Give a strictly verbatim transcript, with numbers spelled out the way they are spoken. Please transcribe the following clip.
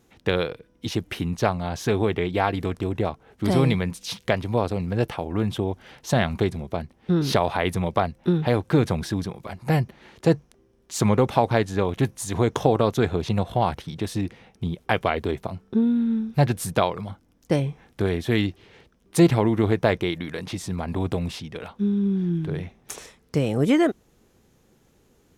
的一些屏障啊，社会的压力都丢掉。比如说你们感情不好的时候，你们在讨论说赡养费怎么办、嗯、小孩怎么办、嗯、还有各种事物怎么办。但在什么都抛开之后，就只会扣到最核心的话题，就是你爱不爱对方，嗯，那就知道了嘛。对对，所以这条路就会带给旅人其实蛮多东西的啦。嗯，对对，我觉得